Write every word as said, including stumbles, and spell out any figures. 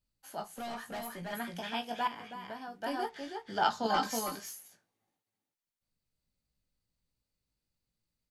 في افراح، بس ان انا كحاجه بقى احبها وكده لا خالص.